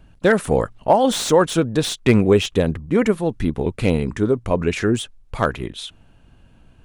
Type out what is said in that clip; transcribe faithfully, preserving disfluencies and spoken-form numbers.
Therefore, all sorts of distinguished and beautiful people came to the publishers' parties.